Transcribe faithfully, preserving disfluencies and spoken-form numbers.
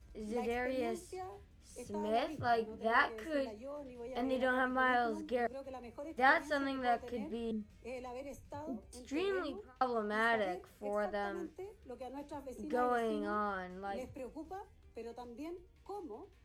Za'Darius Smith, like that could, and they don't have Myles Garrett. That's something that could be extremely problematic for them going on. Like,